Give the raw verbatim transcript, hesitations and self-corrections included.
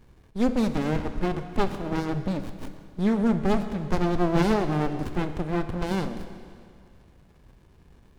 You be there to pay the fish away your beast. You who boasted but a little while were in the strength of your command.